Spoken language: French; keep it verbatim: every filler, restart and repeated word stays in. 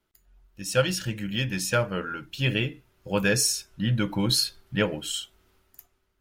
Des services réguliers desservent le Pirée, Rhodes, l'île de Kos, Léros.